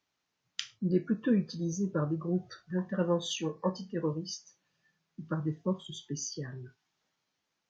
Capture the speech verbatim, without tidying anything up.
Il est plutôt utilisé par des groupes d'intervention antiterroristes ou par des forces spéciales.